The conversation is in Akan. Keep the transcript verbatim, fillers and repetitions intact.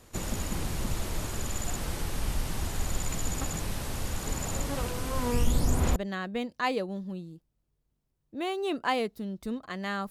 Benaben ayɛ wo hu yi. Menyim ayɛ tuntum anaa